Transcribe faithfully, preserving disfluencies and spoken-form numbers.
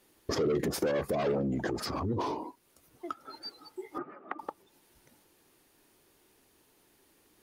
so they can start following you. Cause,